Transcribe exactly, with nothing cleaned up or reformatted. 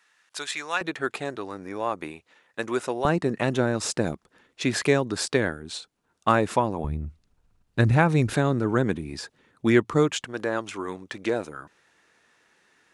So she lighted her candle in the lobby, and with a light and agile step, she scaled the stairs, I following. And having found the remedies, we approached Madame's room together.